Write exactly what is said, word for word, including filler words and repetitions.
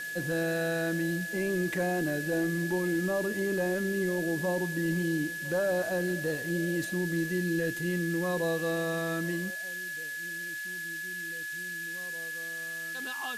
آثام إن كان ذنب المرء لم يغفر به باء البئيس بذلة ورغام.